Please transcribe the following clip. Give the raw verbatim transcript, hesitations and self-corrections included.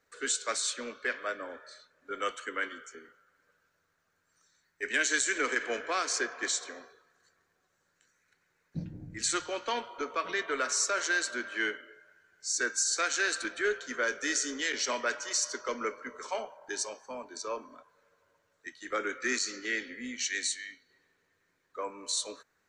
frustration permanente de notre humanité. Eh bien, Jésus ne répond pas à cette question. Il se contente de parler de la sagesse de Dieu, cette sagesse de Dieu qui va désigner Jean-Baptiste comme le plus grand des enfants des hommes et qui va le désigner, lui, Jésus, comme son